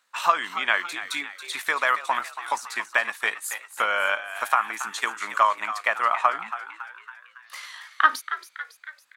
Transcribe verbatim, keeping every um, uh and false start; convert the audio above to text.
home, you know, do, do, you, do you feel there are positive benefits for, for families and children gardening together at home? Absolutely.